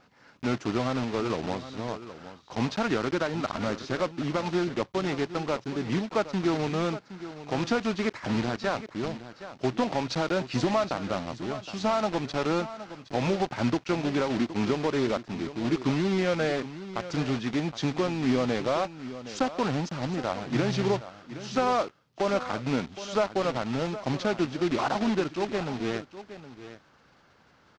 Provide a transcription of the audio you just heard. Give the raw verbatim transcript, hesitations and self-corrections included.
조정하는 것을 넘어서 검찰을 여러 개 다니면 나눠야죠. 제가 이 방송에서 몇 번 얘기했던 것 같은데 미국 같은 경우는 검찰 조직이 단일하지 않고요. 보통 검찰은 기소만 담당하고요. 수사하는 검찰은 법무부 단독전국이라고 우리 공정거래위 같은 게 있고 우리 금융위원회 같은 조직인 증권위원회가 수사권을 행사합니다. 이런 식으로 수사권을 갖는 수사권을 갖는 검찰 조직을 여러 군데로 쪼개는 게